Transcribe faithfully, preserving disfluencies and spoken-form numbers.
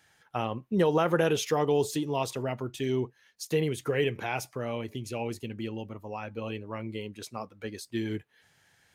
Um, you know, Leverett had his struggles. Seton lost a rep or two. Stinney was great in pass pro. I think he's always going to be a little bit of a liability in the run game, just not the biggest dude.